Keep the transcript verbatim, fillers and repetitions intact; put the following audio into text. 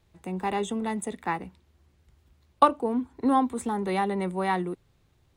în care ajung la înțărcare. Oricum, nu am pus la îndoială nevoia lui.